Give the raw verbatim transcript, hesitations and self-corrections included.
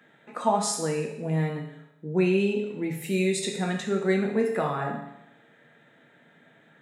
costly when we refuse to come into agreement with God